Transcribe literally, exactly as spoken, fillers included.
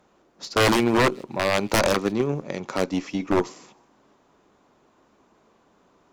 Stirling Road, Maranta Avenue and Cardifi Grove.